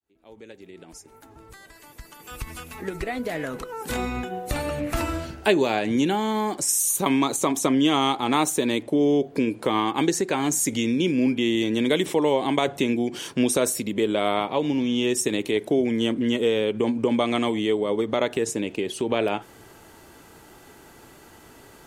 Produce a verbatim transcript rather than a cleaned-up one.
Le grand dialogue. Aywa ñina sam sam samia ana sene ko kunkan an bɛ se k'an sigi ni mun de ye ɲininkali fɔlɔ an b'a tengu Musa Sidibe la aw minnu ye sɛnɛkɛ kow dɔnbaganaw ye wa u bɛ baara kɛ sɛnɛkɛ soba la